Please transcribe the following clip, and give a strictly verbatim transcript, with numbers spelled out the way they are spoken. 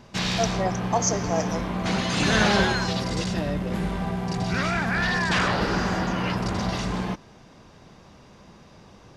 Okay, I'll say quietly. Okay, but...